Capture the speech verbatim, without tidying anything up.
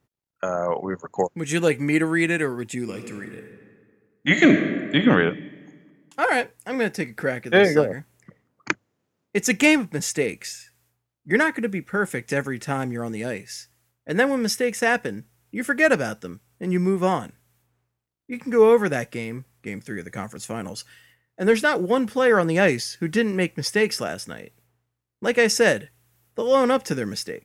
uh, we've recorded. Would you like me to read it, or would you like to read it? You can. You can read it. All right, I'm gonna take a crack at this sucker. It's a game of mistakes. You're not going to be perfect every time you're on the ice. And then when mistakes happen, you forget about them, and you move on. You can go over that game, game three of the conference finals, and there's not one player on the ice who didn't make mistakes last night. Like I said, they'll own up to their mistakes.